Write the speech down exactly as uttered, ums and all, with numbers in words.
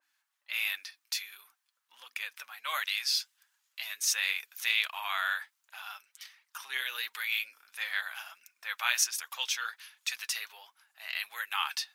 and to look at the minorities and say they are um, clearly bringing their um, their biases, their culture to the table, and we're not.